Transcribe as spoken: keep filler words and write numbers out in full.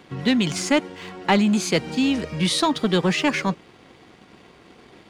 deux mille sept à l'initiative du Centre de recherche en